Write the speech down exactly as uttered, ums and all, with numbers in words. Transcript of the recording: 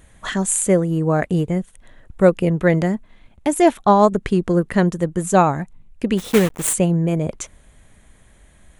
"How silly you are, Edith," broke in Brenda, as if all the people who come to the bazaar could be here at the same minute.